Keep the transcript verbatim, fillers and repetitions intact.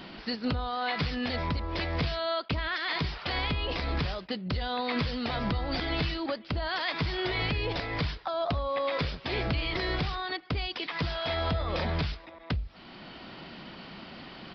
This is more than a typical kind of thing. Felt the Jones in my bones when you were touching me. Oh, oh, didn't wanna take it slow.